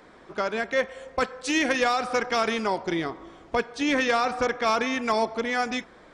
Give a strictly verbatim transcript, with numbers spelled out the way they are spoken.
कर रहे हैं कि पच्ची हज़ार सरकारी नौकरियां पच्ची हज़ार सरकारी नौकरियां दी